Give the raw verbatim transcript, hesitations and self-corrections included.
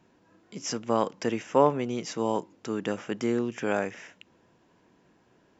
it's about thirty four minutes' walk to Daffodil Drive